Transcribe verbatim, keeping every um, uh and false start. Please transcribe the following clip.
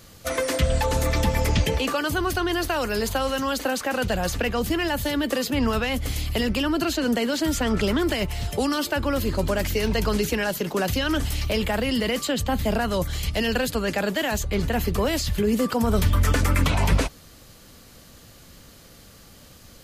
Y conocemos también hasta ahora el estado de nuestras carreteras. Precaución en la C M tres mil nueve, en el kilómetro setenta y dos en San Clemente. Un obstáculo fijo por accidente condiciona la circulación. El carril derecho está cerrado. En el resto de carreteras, el tráfico es fluido y cómodo.